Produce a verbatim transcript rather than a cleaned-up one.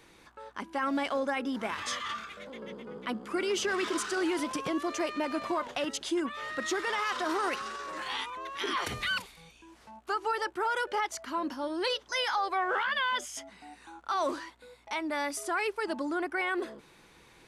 I found my old I D badge. I'm pretty sure we can still use it to infiltrate Megacorp H Q, but you're gonna have to hurry. Before the Protopets completely overrun us! Oh, and uh, sorry for the balloonogram.